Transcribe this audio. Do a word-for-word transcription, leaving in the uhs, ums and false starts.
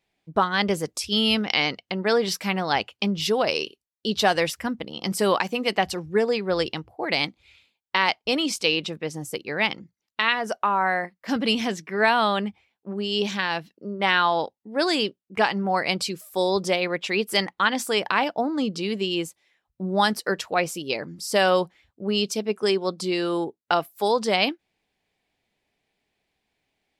bond as a team and, and really just kind of like enjoy each other's company. And so I think that that's really, really important at any stage of business that you're in. As our company has grown, we have now really gotten more into full day retreats. And honestly, I only do these once or twice a year. So we typically will do a full day